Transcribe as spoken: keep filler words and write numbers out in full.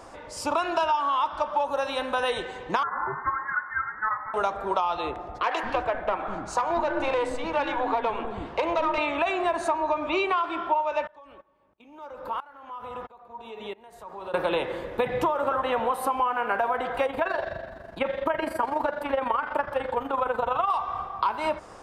சிறந்ததாக ஆக்கப் போகிறது என்பதை நாம் விடக்கூடாது. அடுத்த கட்டம், சமூகத்திலே சீரழிவுகளும் எங்களுடைய இளைஞர் சமூகம் வீணாகி போவதற்கும் இன்னொரு காரணமாக இருக்கக்கூடியது என்ன சகோதரர்களே? பெற்றோர்களுடைய மோசமான நடவடிக்கைகள் எப்படி சமூகத்திலே மாற்றத்தை கொண்டு வருகிறதோ அதே